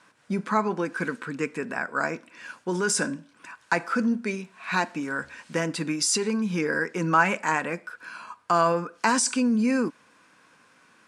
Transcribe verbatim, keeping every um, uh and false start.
You probably could have predicted that, right? Well, listen, I couldn't be happier than to be sitting here in my attic uh, asking you